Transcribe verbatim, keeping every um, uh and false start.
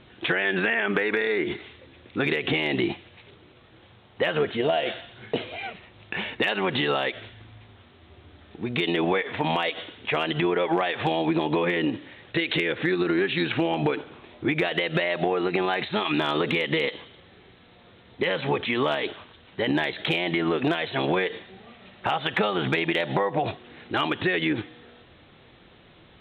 Trans Am, baby. Look at that candy. That's what you like. That's what you like. We're getting it wet for Mike, trying to do it up right for him. We're going to go ahead and take care of a few little issues for him, but we got that bad boy looking like something now. Look at that. That's what you like. That nice candy look nice and wet. House of Colors, baby, that purple. Now I'm going to tell you,